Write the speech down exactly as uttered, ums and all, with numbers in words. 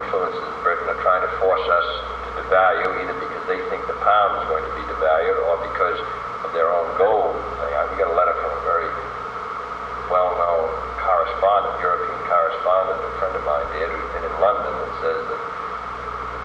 Influences Britain are trying to force us to devalue, either because they think the pound is going to be devalued or because of their own goals. We got a letter from a very well-known correspondent, European correspondent, a friend of mine did, who's been in London, and says that